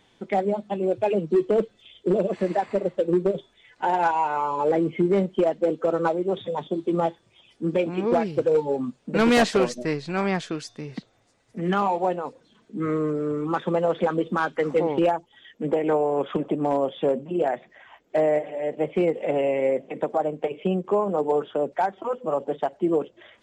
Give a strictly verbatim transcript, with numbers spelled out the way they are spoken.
porque habían salido calentitos, luego son datos referidos a la incidencia del coronavirus en las últimas veinticuatro Uy, no me asustes, no me asustes. No, bueno, mmm, más o menos la misma tendencia oh. de los últimos eh, días. Eh, es decir, eh, ciento cuarenta y cinco nuevos eh, casos, brotes activos